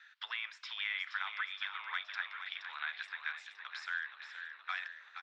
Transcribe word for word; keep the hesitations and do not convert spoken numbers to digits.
blames T A for not bringing in the right type of people, and I just think that's absurd. I,